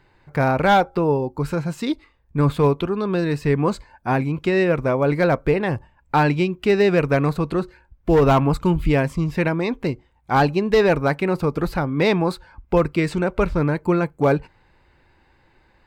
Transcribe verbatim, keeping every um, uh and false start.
cada rato o cosas así. Nosotros nos merecemos a alguien que de verdad valga la pena, alguien que de verdad nosotros podamos confiar sinceramente, alguien de verdad que nosotros amemos porque es una persona con la cual